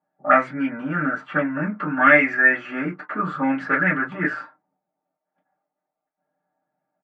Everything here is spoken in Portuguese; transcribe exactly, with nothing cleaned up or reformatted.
as meninas tinham muito mais é, jeito que os homens. Você lembra disso?